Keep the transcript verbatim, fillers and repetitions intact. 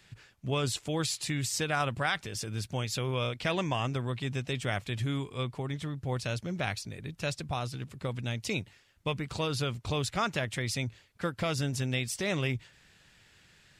was forced to sit out of practice at this point. So uh, Kellen Mond, the rookie that they drafted, who, according to reports, has been vaccinated, tested positive for COVID nineteen. But because of close contact tracing, Kirk Cousins and Nate Stanley